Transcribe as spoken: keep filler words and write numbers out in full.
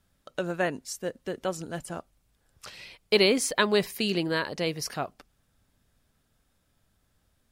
of events that, that doesn't let up. It is, and we're feeling that at Davis Cup.